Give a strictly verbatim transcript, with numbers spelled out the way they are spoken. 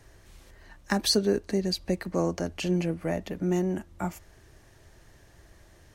Absolutely despicable that gingerbread men are